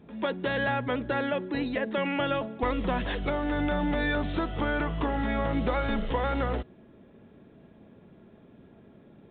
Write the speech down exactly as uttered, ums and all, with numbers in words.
Después de la venta los billetes me los cuenta. La nena medio se pero con mi banda de pana.